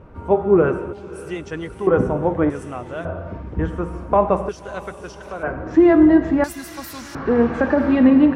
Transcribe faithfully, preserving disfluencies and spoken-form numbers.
W ogóle zdjęcia, niektóre są w ogóle nieznane. Wiesz, to jest fantastyczny efekt też kwerem. Przyjemny, przyjazny sposób yy, przekazuje największy